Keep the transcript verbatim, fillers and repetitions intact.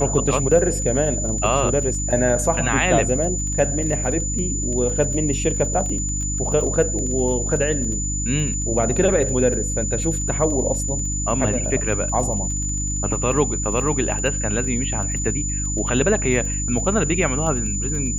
ما كنتش فترات مدرس كمان، انا ما كنتش اه مدرس، انا انا صاحبي بتاع عالم. زمان خد مني حبيبتي وخد مني الشركه بتاعتي وخ- وخد وخد علمي، امم وبعد كده بقيت مدرس. فانت شوف تحول اصلا، اه ما دي حاجه الفكره بقى. عظمه. فتدرج تدرج الاحداث كان لازم يمشي على الحته دي. وخلي بالك هي المقارنه اللي بيجي يعملوها بين بريزن